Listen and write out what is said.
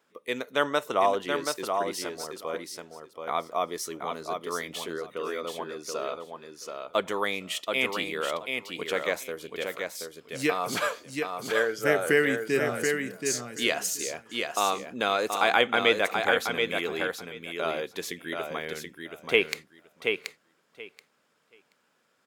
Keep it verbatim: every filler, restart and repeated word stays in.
In their methodology, their is, methodology is pretty similar, is, is pretty similar but obviously one is a deranged serial killer, the other one is uh, other one is uh, a deranged anti-hero, anti-hero, which I guess there's a which difference. I guess there's a difference. Yeah, um, yeah. Um, there's uh, very there's, thin, uh, very thin ice. Yes, yeah, yes. Um, no, it's um, I, I made that comparison. I made that comparison immediately. Uh, disagreed with my own take, take, take.